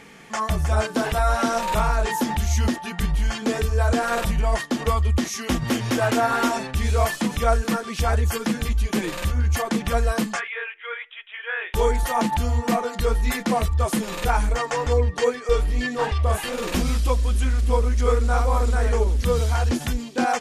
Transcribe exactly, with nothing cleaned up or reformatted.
Zəlzələ, qarisi düşübdü bütün ellərə, Tiraq buradı düşüb dillərə, Tiraqsız gəlməmiş hərif özün itirək, Türk adı gələndə yer göy titirək. Qoy sahtınların gözü partlasın, qəhrəman ol qoy özün noktasın, Vur topu cır toru gör nə var nə yox, gör hərisində